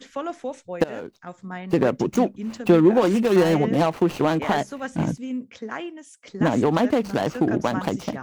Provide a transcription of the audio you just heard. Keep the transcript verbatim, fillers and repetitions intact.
voller Vorfreude auf mein 这个补助，就如果一个人我们要付十万块， sowas ist wie ein kleines Cluster, 那由 MyTax 来付五万块钱。